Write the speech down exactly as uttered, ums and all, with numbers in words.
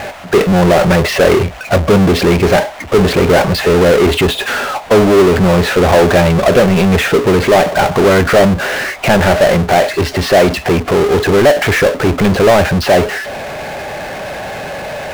a bit more like maybe say a Bundesliga, Bundesliga atmosphere where it is just a wall of noise for the whole game. I don't think English football is like that, but where a drum can have that impact is to say to people, or to electroshock people into life and say,